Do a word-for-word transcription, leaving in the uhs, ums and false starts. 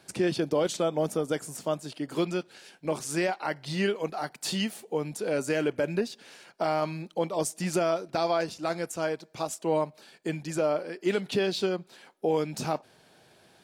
Kirche in Deutschland, neunzehnhundertsechsundzwanzig gegründet, noch sehr agil und aktiv und äh, sehr lebendig. Ähm, und aus dieser, da war ich lange Zeit Pastor in dieser Elimkirche und habe